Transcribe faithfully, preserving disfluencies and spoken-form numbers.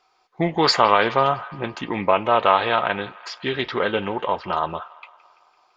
Hugo Saraiva nennt die Umbanda daher eine „spirituelle Notaufnahme“.